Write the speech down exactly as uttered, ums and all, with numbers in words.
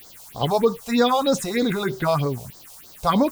அவபக்தியான செயல்களுக்காகவும் தமக்கு